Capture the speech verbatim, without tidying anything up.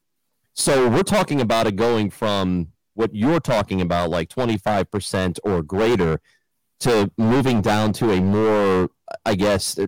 So we're talking about it going from what you're talking about, like twenty-five percent or greater, to moving down to a more, I guess,